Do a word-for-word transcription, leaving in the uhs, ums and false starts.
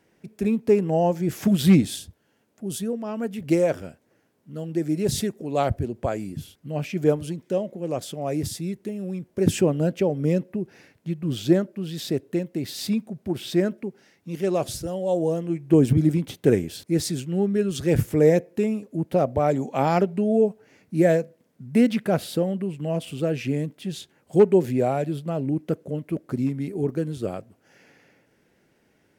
e trinta e nove fuzis. Fuzil é uma arma de guerra, não deveria circular pelo país. Nós tivemos, então, com relação a esse item, um impressionante aumento de duzentos e setenta e cinco por cento em relação ao ano de dois mil e vinte e três. Esses números refletem o trabalho árduo e a dedicação dos nossos agentes rodoviários na luta contra o crime organizado.